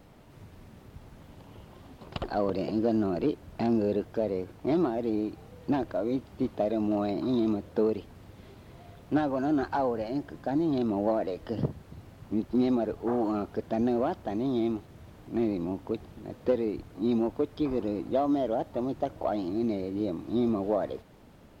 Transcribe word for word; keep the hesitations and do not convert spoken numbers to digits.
Ahora en ganori, anggur kare, emari na kawiti taramoe in matori. Na gona ahora en kani ema ware ke. Nyemar u ketana wata ni nyem. Ne mo ko tere ni mo ko tigre ya mero atta mo ta kwai ne yem ni mo ware.